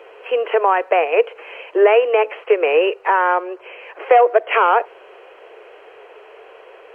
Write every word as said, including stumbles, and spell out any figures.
into my bed, lay next to me, um, felt the touch.